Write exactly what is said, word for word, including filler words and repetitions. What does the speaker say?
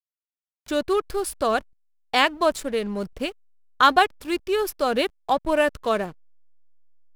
চতুর্থ স্তর এক বছরের মধ্যে আবার তৃতীয় স্তরের অপরাধ করা।